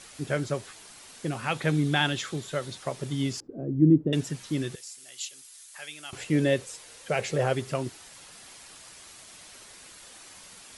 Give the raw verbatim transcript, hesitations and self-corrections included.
in terms of, you know, how can we manage full service properties, uh, unit density in a destination, having enough units to actually have its own